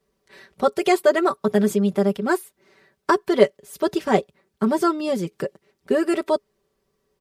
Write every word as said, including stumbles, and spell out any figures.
ポッドキャストでもお楽しみいただけます。Apple、Spotify、Amazon Music、Google Podcast